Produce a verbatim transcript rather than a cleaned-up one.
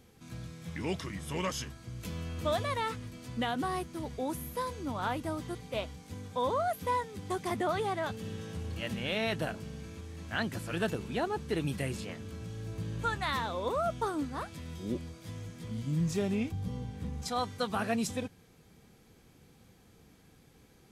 よくいそうだし。ほなら名前とおっさんの間を取って王さんとかどうやろ。いやねえだろ。なんかそれだと敬ってるみたいじゃん。ほなオーポンは？お、いいんじゃね？ちょっとバカにしてる。